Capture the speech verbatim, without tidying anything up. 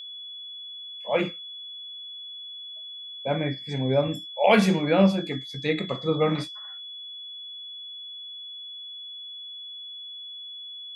Ay, espérame, es que se me olvidaron. Ay, se me olvidaron, o sea, que se tenía que partir los brownies.